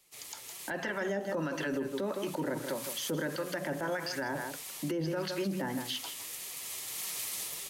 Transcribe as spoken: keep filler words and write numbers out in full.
Ha treballat com a traductor i corrector, sobretot de catàlegs d'art, des dels vint anys.